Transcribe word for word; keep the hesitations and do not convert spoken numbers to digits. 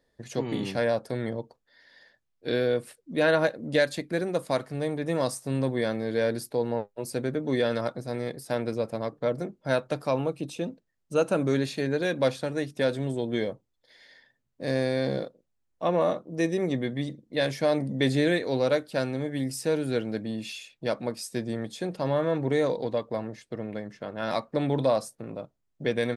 Çok bir iş Hmm. hayatım yok. Ee, f- yani ha- gerçeklerin de farkındayım dediğim aslında bu, yani realist olmamın sebebi bu, yani ha- hani sen de zaten hak verdin. Hayatta kalmak için zaten böyle şeylere başlarda ihtiyacımız oluyor. Ee, ama dediğim gibi bir, yani şu an beceri olarak kendimi bilgisayar üzerinde bir iş yapmak istediğim için tamamen buraya odaklanmış durumdayım şu an. Yani aklım burada aslında. Bedenim